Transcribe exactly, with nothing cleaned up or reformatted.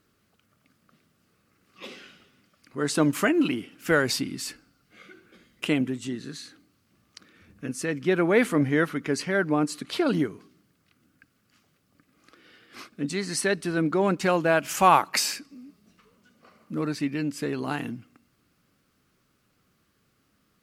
where some friendly Pharisees came to Jesus and said, "Get away from here because Herod wants to kill you." And Jesus said to them, "Go and tell that fox." Notice he didn't say lion.